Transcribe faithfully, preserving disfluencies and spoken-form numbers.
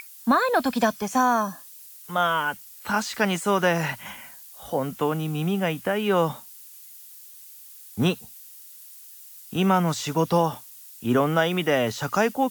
前の時だってさ。まあ、確かにそうで、本当に耳が痛いよ。に、今の仕事、いろんな意味で社会貢